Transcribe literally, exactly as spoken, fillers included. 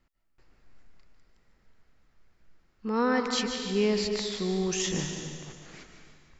мальчик ест суши